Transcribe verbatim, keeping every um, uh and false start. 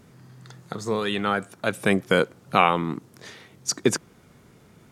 Absolutely. You know, I th- I think that um, it's it's